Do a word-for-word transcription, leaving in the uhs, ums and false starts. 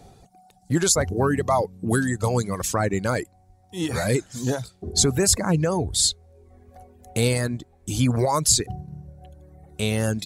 You're just like worried about where you're going on a Friday night, yeah. right? Yeah. So this guy knows, and he wants it, and